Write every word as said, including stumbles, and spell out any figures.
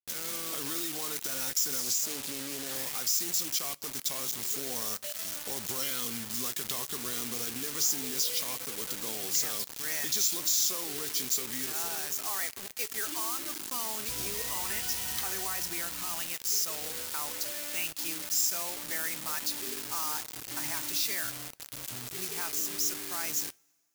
I really wanted that accent. I was thinking, you know, I've seen some chocolate guitars before, or brown, like a darker brown, but I've never seen this chocolate with the gold. So yeah, it just looks so rich and so beautiful. It does. All right, if you're on the phone, you own it. Otherwise, we are calling it sold out. Thank you so very much. Uh, I have to share. We have some surprises.